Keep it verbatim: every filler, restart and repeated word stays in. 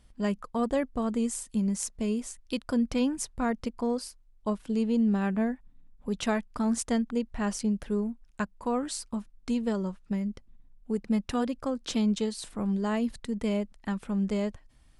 Like other bodies in space, it contains particles of living matter which are constantly passing through a course of development with methodical changes from life to death and from death